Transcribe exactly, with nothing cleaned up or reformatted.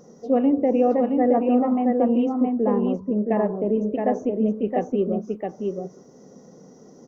Suelo interior es relativamente liso y plano, sin características significativas.